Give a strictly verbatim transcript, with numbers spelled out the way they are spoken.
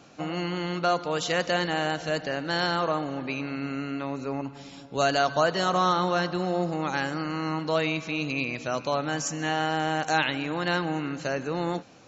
بطشتنا فتماروا بالنذر ولقد راودوه عن ضيفه فطمسنا أعينهم فذوقوا